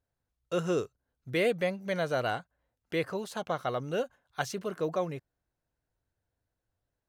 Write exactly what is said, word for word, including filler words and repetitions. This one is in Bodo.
ओहो, बे बेंक मेनेजारआ बेखौ साफा खालामनो आसिफोरखौ गावनि